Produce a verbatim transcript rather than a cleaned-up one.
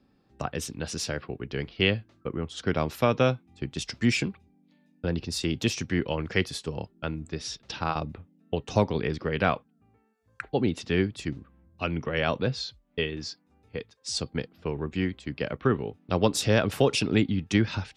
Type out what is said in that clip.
That isn't necessary for what we're doing here, but we want to scroll down further to distribution. And then you can see distribute on Creator Store, and this tab or toggle is grayed out. What we need to do to ungray out this is hit submit for review to get approval. Now once here, unfortunately, you do have